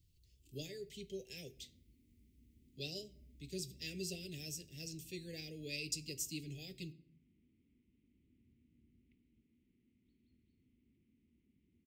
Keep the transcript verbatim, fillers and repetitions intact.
Why are people out? Well, because Amazon hasn't hasn't figured out a way to get Stephen Hawking